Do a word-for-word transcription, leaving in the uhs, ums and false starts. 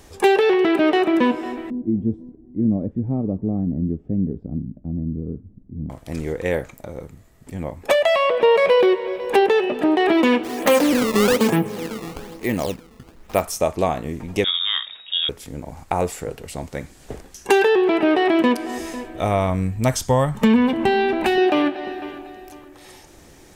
You just, you know, if you have that line in your fingers and, and in your, you know, in your ear, uh, you know, you know, that's that line. You, you give it, you know, Alfred or something. Um, next bar.